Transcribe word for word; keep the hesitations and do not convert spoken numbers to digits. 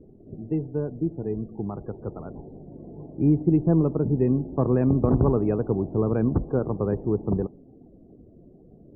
des de diferents comarques catalanes. I si li sembla, president, parlem doncs de la diada que avui celebrem, que repeteixo és també la...